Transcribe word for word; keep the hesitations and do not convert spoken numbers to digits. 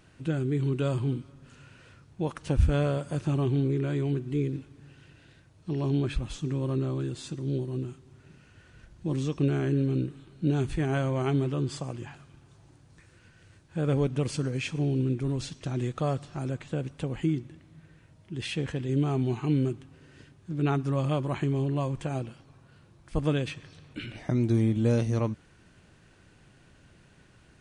اهتدى بهداهم واقتفى أثرهم إلى يوم الدين. اللهم اشرح صدورنا ويسر أمورنا وارزقنا علما نافعا وعملا صالحا. هذا هو الدرس العشرون من دروس التعليقات على كتاب التوحيد للشيخ الإمام محمد بن عبد الوهاب رحمه الله تعالى. تفضل يا شيخ. الحمد لله رب